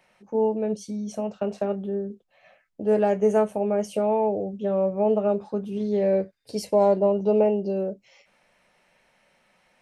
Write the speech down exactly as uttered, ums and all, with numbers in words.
Du coup, même s'ils sont en train de faire de, de la désinformation ou bien vendre un produit euh, qui soit dans le domaine de